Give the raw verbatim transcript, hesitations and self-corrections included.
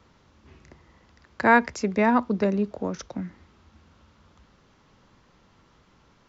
как тебя удали кошку